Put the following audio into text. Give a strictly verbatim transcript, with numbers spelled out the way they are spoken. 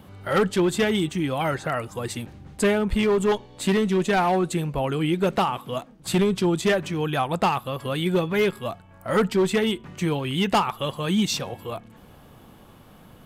而 九千亿 具有二十二个核心。在 N P U 中，麒麟九千 L 仅保留一个大核，麒麟九千具有两个大核和一个微核，而 九千亿 具有一大核和一小核。